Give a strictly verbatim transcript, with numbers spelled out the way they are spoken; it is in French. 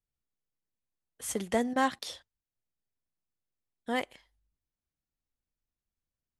C'est le Danemark. Ouais.